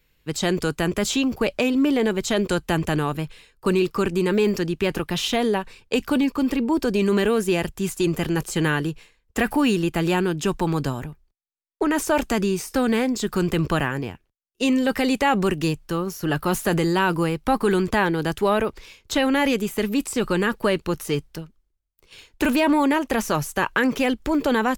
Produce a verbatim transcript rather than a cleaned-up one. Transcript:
millenovecentottantacinque e il millenovecentottantanove, con il coordinamento di Pietro Cascella e con il contributo di numerosi artisti internazionali, tra cui l'italiano Gio Pomodoro. Una sorta di Stonehenge contemporanea. In località Borghetto, sulla costa del lago e poco lontano da Tuoro, c'è un'area di servizio con acqua e pozzetto. Troviamo un'altra sosta anche al punto navale